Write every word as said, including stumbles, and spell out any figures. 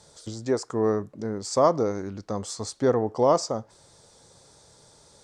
с детского сада или там со, с первого класса